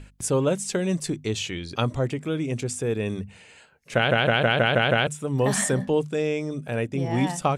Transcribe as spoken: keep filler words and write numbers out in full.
So let's turn into issues. I'm particularly interested in trash. Trash, trash, trash, trash. That's the most simple thing. And I think yeah. we've talked